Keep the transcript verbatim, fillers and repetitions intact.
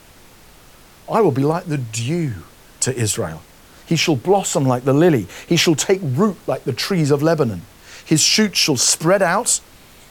I will be like the dew to Israel. He shall blossom like the lily. He shall take root like the trees of Lebanon. His shoots shall spread out,